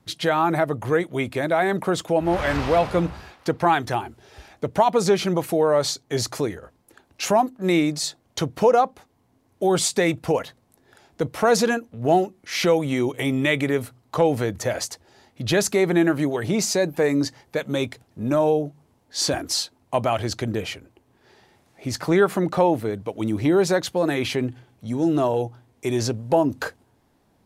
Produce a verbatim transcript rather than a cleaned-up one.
John, have a great weekend. I am Chris Cuomo, and welcome to Primetime. The proposition before us is clear. Trump needs to put up or stay put. The president won't show you a negative COVID test. He just gave an interview where he said things that make no sense about his condition. He's clear from COVID, but when you hear his explanation, you will know it is a bunk.